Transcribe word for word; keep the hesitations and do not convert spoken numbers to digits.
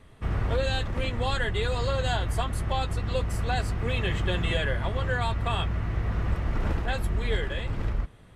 Look at that green water deal. Look at that. Some spots it looks less greenish than the other. I wonder how come. That's weird, eh?